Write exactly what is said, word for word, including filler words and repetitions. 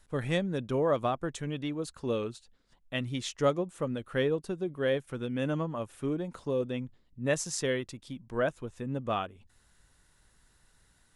For him the door of opportunity was closed, and he struggled from the cradle to the grave for the minimum of food and clothing necessary to keep breath within the body.